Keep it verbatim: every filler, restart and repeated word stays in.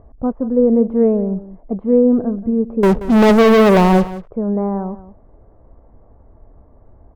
possibly in a dream, a dream of beauty never realized till now.